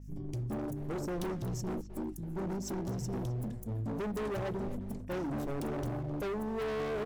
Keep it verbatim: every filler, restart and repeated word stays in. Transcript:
Você me disse, por isso disse, bem bolado, é infernal. Oh, oh.